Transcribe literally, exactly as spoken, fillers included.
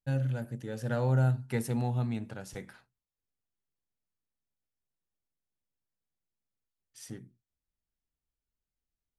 La que te iba a hacer ahora, que se moja mientras seca. Sí.